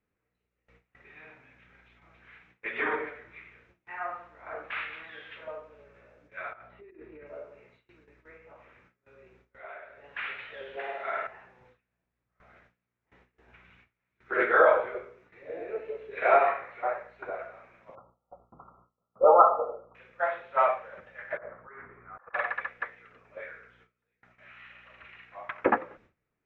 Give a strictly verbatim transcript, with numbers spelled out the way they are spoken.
And you were Alice Rogers in Minnesota, yeah. Too, you know, she was a great help in promoting right. And shows that right. Right. Pretty girl, too. Yeah, yeah. Right. So that, well, what the precious out there, they're having a reading. I'll take a picture of them later.